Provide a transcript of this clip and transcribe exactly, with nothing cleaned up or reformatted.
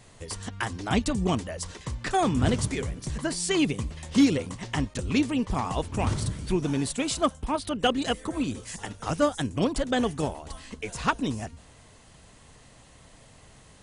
and Night of Wonders. Come and experience the saving, healing and delivering power of Christ through the ministration of Pastor W F Kumuyi and other anointed men of God. It's happening at